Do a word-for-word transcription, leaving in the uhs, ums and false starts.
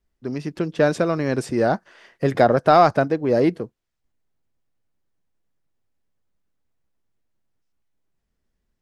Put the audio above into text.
Tú me hiciste un chance a la universidad, el carro estaba bastante cuidadito.